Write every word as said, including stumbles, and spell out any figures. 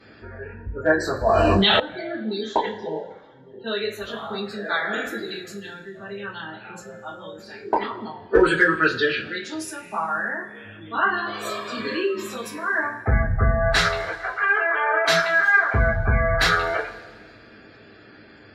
But thanks so far. Networking with new people, I feel like it's such a quaint environment, so getting to know everybody on an intimate level is like phenomenal. What was your favorite presentation? Rachel so far, but T B D, still tomorrow.